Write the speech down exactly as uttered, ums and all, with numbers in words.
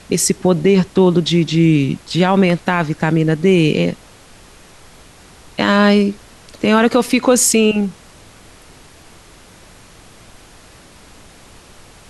esse poder todo de, de, de aumentar a vitamina D? É... Ai, tem hora que eu fico assim.